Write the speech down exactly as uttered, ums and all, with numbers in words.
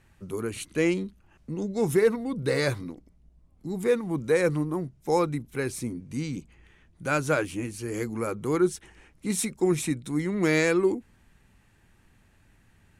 tem no governo moderno. O governo moderno não pode prescindir das agências reguladoras que se constituem um elo